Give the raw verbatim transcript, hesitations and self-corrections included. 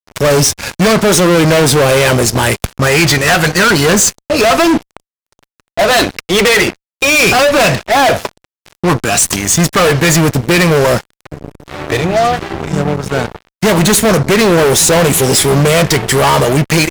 place. The only person who really knows who I am is my, my agent, Evan. There he is. Hey, Evan. Evan. E, baby. E. Evan. Ev. We're besties. He's probably busy with the bidding war. Bidding war? Yeah, what was that? Yeah, we just won a bidding war with Sony for this romantic drama. We paid